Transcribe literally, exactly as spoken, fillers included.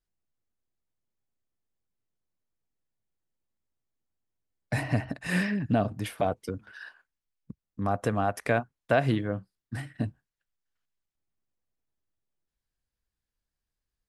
Não, de fato, matemática terrível.